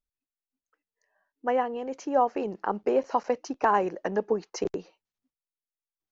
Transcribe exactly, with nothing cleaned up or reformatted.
Mae angen i ti ofyn am beth hoffet ti gael yn y bwyty.